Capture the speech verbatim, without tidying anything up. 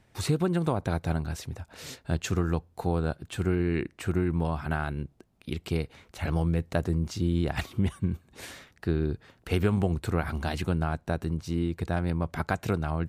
두세 번 정도 왔다 갔다 하는 것 같습니다. 줄을 놓고 줄을 줄을 뭐 하나 이렇게 잘못 맸다든지 아니면 그 배변 봉투를 안 가지고 나왔다든지 그다음에 뭐 바깥으로 나올